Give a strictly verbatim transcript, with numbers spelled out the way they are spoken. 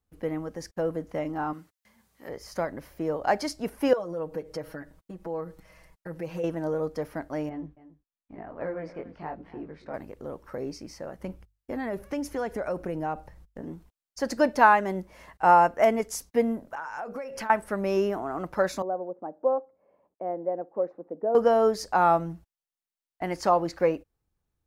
been in with this COVID thing, um, it's starting to feel, I just, you feel a little bit different. People are, are behaving a little differently, and, and, you know, everybody's getting cabin fever, starting to get a little crazy. So I think, you know, if things feel like they're opening up, and so it's a good time, and uh, and it's been a great time for me on, on a personal level with my book, and then, of course, with the Go-Go's, um, and it's always great